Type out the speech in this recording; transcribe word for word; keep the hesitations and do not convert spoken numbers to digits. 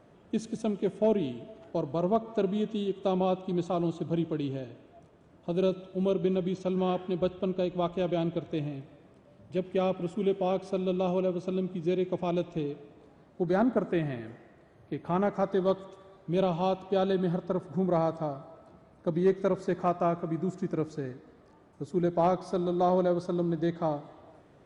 इस किस्म के फौरी और बरवक्त तरबियती इक़दामात की मिसालों से भरी पड़ी है। हज़रत उमर बिन नबी सलमा अपने बचपन का एक वाक़या बयान करते हैं। जबकि आप रसूल पाक सल्लल्लाहु अलैहि वसल्लम की ज़ेर कफ़ालत थे, वो बयान करते हैं कि खाना खाते वक्त मेरा हाथ प्याले में हर तरफ घूम रहा था, कभी एक तरफ से खाता कभी दूसरी तरफ से। रसूल पाक सल्लल्लाहु अलैहि वसल्लम ने देखा